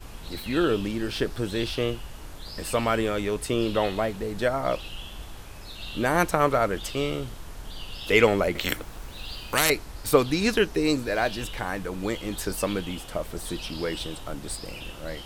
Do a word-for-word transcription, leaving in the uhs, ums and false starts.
if you're a leadership position and somebody on your team don't like their job, nine times out of ten, they don't like you, right? So these are things that I just kind of went into some of these tougher situations understanding, right?